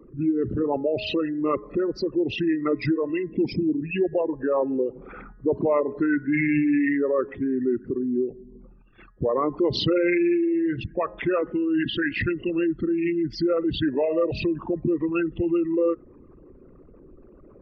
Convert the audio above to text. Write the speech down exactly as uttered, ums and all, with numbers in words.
per la mossa in terza corsia in aggiramento su Rio Bargal da parte di Rachele Trio. quarantasei spaccato i seicento metri iniziali, si va verso il completamento del